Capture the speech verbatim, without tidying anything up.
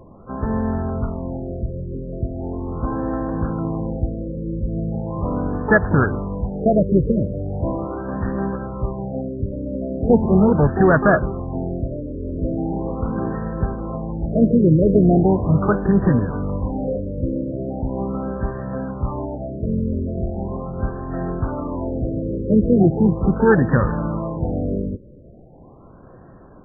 Step three. Set up your theme. Click Enable Q F S. Enter your mobile number and click Continue. Enter your security code.